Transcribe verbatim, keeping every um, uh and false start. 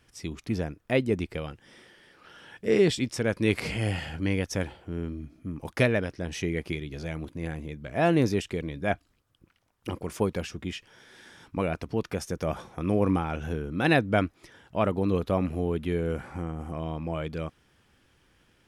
március tizenegyedike van. És itt szeretnék még egyszer a kellemetlenségekért így az elmúlt néhány hétben elnézést kérni, de akkor folytassuk is magát a podcastet a, a normál menetben. Arra gondoltam, hogy a, majd a